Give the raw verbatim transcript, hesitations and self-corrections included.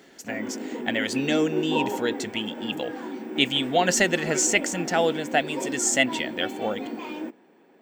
things, and there is no need for it to be evil. If you want to say that it has six intelligence, that means it is sentient, therefore it